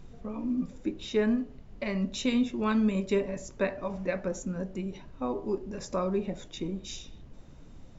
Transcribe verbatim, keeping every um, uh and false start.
from fiction and change one major aspect of their personality, how would the story have changed?